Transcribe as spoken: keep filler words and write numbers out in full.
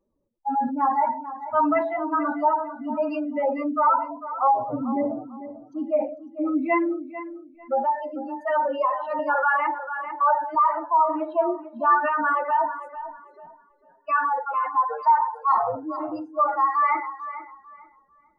समझ में आता है। कंबशन का मतलब heating in presence of oxygen, ठीक है। फ्यूजन मतलब किसी चीज का रिएक्शन करवा रहा है। और स्लैग फॉर्मेशन जहाँ पे हमारे पास क्या होता है, इसको हटाना है